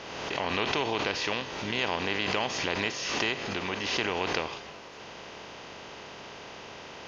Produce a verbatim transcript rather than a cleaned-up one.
en autorotation mirent en évidence la nécessité de modifier le rotor.